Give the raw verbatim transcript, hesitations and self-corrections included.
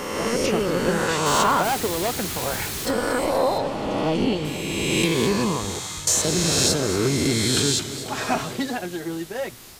That's what we're looking for. seventy-seven meters. Wow, he's actually really big.